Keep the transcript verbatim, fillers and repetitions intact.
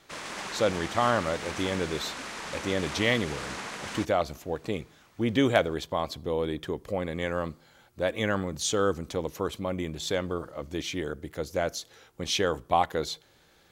sudden retirement at the end of this, at the end of January of two thousand fourteen. We do have the responsibility to appoint an interim. That interim would serve until the first Monday in December of this year, because that's when Sheriff Baca's